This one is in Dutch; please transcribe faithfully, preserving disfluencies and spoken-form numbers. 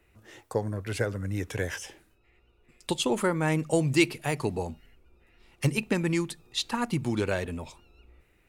komen op dezelfde manier terecht. Tot zover mijn oom Dick Eikelboom. En ik ben benieuwd, staat die boerderij er nog?